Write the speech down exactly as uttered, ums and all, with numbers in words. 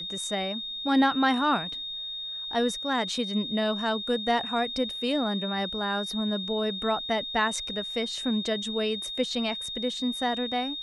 to say, "Why not my heart?" I was glad she didn't know how good that heart did feel under my blouse when the boy brought that basket of fish from Judge Wade's fishing expedition Saturday.